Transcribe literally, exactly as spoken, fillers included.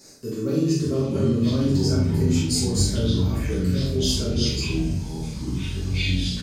The deranged developer revised his application source code after a careful study of the